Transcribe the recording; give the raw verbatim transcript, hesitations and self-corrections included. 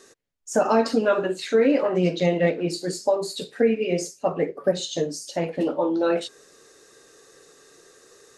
So item number three on the agenda is response to previous public questions taken on notice